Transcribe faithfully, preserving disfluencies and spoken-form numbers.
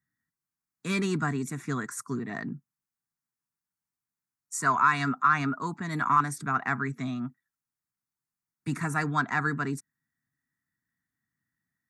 anybody to feel excluded. So I am I am open and honest about everything because I want everybody to